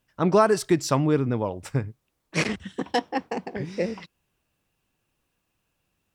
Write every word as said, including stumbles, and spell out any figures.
I'm glad it's good somewhere in the world. Okay.